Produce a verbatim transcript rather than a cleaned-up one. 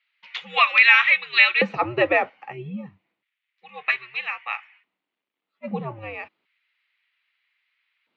ถ่วงเวลาให้มึงแล้วด้วยซ้ำแต่แบบไอ้เหี้ยกูโทรไปมึงไม่รับอ่ะให้กูทำไงอ่ะ